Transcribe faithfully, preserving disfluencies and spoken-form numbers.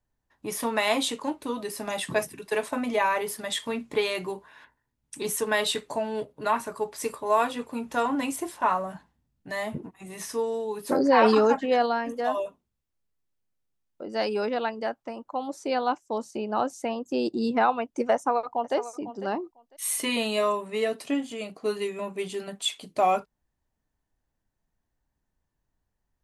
Isso mexe com tudo, isso mexe com a estrutura familiar, isso mexe com o emprego, isso mexe com, nossa, com o psicológico, então nem se fala, né? Mas isso, isso Pois é, acaba e com a hoje vida da ela ainda, pessoa. pois é, e hoje ela ainda tem como se ela fosse inocente e realmente tivesse algo acontecido, né? Sim, eu vi outro dia, inclusive, um vídeo no TikTok